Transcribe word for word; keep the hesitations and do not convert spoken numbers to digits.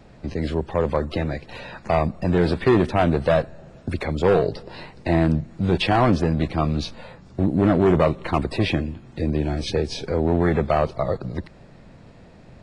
Things were part of our gimmick. Um, and there's a period of time that that becomes old. And the challenge then becomes, we're not worried about competition in the United States. Uh, we're worried about our, the